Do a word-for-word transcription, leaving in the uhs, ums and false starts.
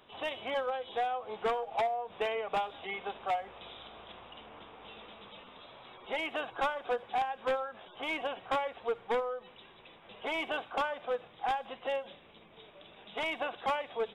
sit here right now and go all day about Jesus Christ? Jesus Christ with adverbs, Jesus Christ with verbs, Jesus Christ with adjectives, Jesus Christ with